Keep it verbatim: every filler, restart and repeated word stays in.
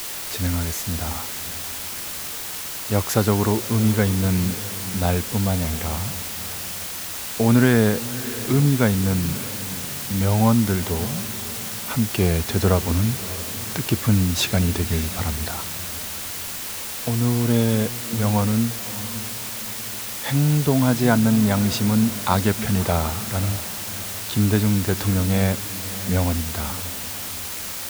진행하겠습니다. 역사적으로 의미가 있는 날뿐만이 아니라 오늘의 의미가 있는 명언들도 함께 되돌아보는 뜻깊은 시간이 되길 바랍니다. 오늘의 명언은 행동하지 않는 양심은 악의 편이다 라는 김대중 대통령의 명언입니다.